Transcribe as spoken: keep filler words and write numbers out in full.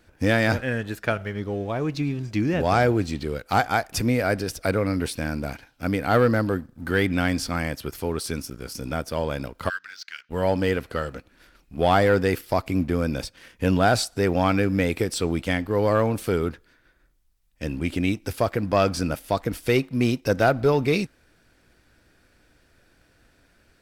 Yeah, yeah. And it just kind of made me go, why would you even do that? Why then? would you do it? I, I, to me, I just, I don't understand that. I mean, I remember grade nine science with photosynthesis, and that's all I know. Carbon is good. We're all made of carbon. Why are they fucking doing this? Unless they want to make it so we can't grow our own food and we can eat the fucking bugs and the fucking fake meat that that Bill Gates.